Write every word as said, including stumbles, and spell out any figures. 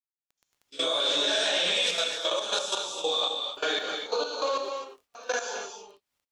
לא, אני יודע, אני מבין, אתה כבר לא יכול לעשות סחורה. רגע, קודם כל, אתה יכול.